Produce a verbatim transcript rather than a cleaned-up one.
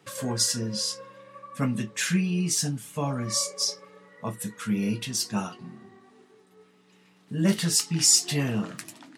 forces from the trees and forests of the Creator's garden. Let us be still